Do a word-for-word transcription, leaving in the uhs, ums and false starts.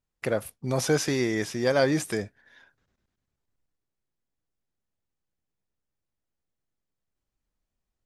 Minecraft. No sé si, si ya la viste.